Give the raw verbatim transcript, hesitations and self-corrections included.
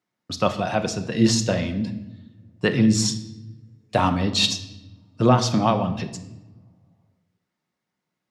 stuff like Heather that is stained, that is damaged, the last thing I want is